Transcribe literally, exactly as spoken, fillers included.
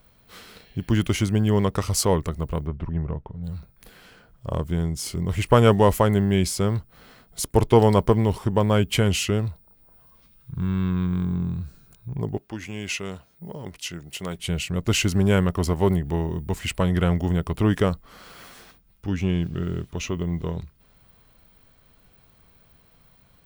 I później to się zmieniło na Cajasol tak naprawdę w drugim roku, nie? A więc no, Hiszpania była fajnym miejscem. Sportowo na pewno chyba najcięższym. Mm, no bo późniejsze, no, czy, czy najcięższym. Ja też się zmieniałem jako zawodnik, bo, bo w Hiszpanii grałem głównie jako trójka. Później y, poszedłem do